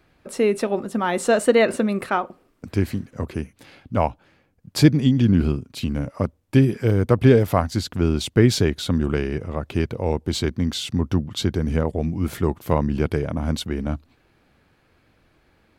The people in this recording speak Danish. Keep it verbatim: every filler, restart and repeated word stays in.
til, til rummet til mig, så, så det er altså min krav. Det er fint, okay. Nå, til den egentlige nyhed, Tina, og det, øh, der bliver jeg faktisk ved SpaceX, som jo lagde raket- og besætningsmodul til den her rumudflugt for milliardæren og hans venner.